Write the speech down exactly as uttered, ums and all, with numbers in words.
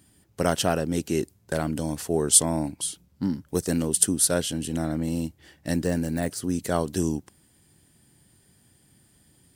but I try to make it that I'm doing four songs mm. within those two sessions, you know what I mean? And then the next week I'll do